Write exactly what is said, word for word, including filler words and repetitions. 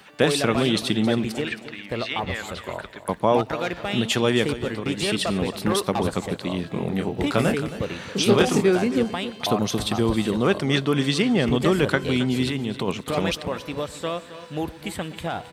Да, все равно есть элемент, попал на человека, который действительно вот, ну, с тобой какой-то есть, ну, у него был коннект. Что в этом, что он что-то в тебя увидел. Но в этом есть доля везения, но доля как бы и невезения тоже, потому что